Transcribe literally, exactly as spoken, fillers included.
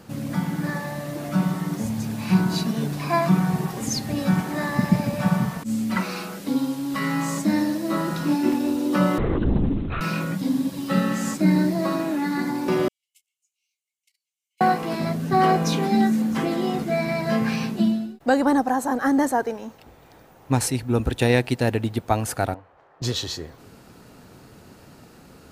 Bagaimana perasaan Anda saat ini? Masih belum percaya kita ada di Jepang sekarang.